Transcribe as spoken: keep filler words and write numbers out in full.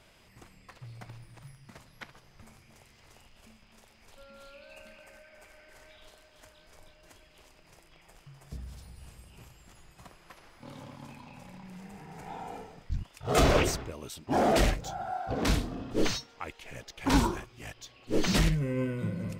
That spell isn't right. I can't cast that yet.